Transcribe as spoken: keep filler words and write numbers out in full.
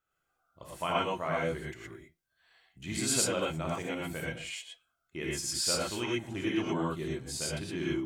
A final cry of victory. Jesus had left nothing unfinished. He had successfully completed the work he had been sent to do,